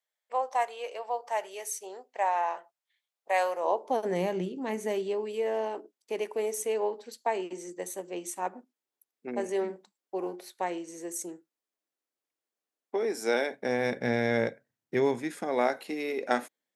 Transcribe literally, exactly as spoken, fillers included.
Voltaria, eu voltaria sim para para a Europa, né, ali, mas aí eu ia querer conhecer outros países dessa vez, sabe? Fazer um Uhum. tour por outros países assim. Pois é, eh eh, eu ouvi falar que a